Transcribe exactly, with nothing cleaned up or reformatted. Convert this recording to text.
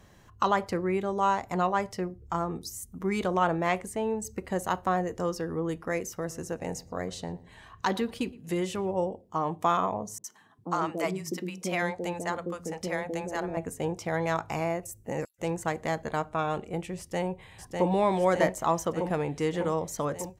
I like to read a lot, and I like to um, read a lot of magazines because I find that those are really great sources of inspiration. I do keep visual um, files. Um, that used to be tearing things out of books and tearing things out of magazines, tearing out ads, things like that that I found interesting. But more and more that's also becoming digital, so it's